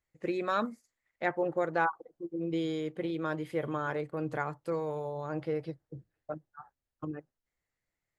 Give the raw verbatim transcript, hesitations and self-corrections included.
prima e a concordare quindi prima di firmare il contratto anche che